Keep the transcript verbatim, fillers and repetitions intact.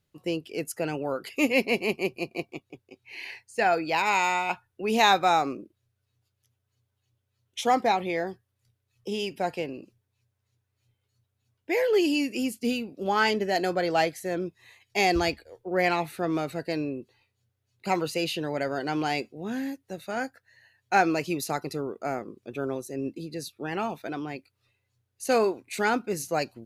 think it's gonna work. So yeah, we have um Trump out here. He fucking apparently he he's he whined that nobody likes him and like ran off from a fucking conversation or whatever, and I'm like, what the fuck? Um like he was talking to um a journalist and he just ran off, and I'm like, so Trump is like